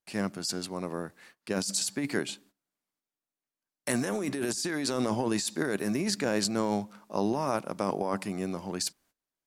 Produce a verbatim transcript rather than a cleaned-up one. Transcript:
campus as one of our guest speakers. And then we did a series on the Holy Spirit, and these guys know a lot about walking in the Holy Spirit.